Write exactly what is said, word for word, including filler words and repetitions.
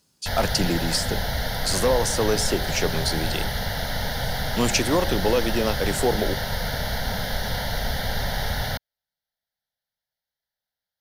артиллеристы. Создавалась целая сеть учебных заведений. Ну и в-четвертых, была введена реформа